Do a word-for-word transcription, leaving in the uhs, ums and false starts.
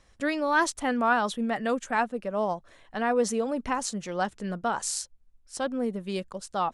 During the last ten miles, we met no traffic at all, and I was the only passenger left in the bus. Suddenly, the vehicle stopped.